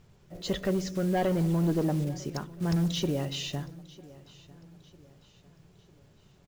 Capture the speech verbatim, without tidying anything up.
cerca di sfondare nel mondo della musica, ma non ci riesce.